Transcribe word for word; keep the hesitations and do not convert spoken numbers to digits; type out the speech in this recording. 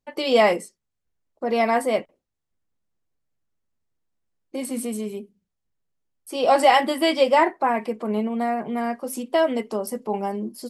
actividades podrían hacer. Sí, sí, sí, sí, sí. Sí, o sea, antes de llegar, para que ponen una, una cosita donde todos se pongan sus